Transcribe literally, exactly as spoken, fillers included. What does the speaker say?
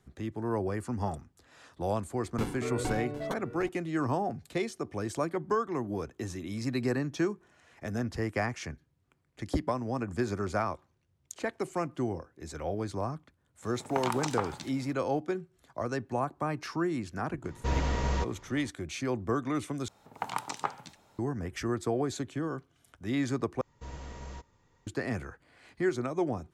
People are away from home. Law enforcement officials say, try to break into your home, case the place like a burglar would. Is it easy to get into? And then take action to keep unwanted visitors out. Check the front door. Is it always locked? First floor windows, easy to open? Are they blocked by trees? Not a good thing. Those trees could shield burglars from the door. Make sure it's always secure. These are the places to enter. Here's another one.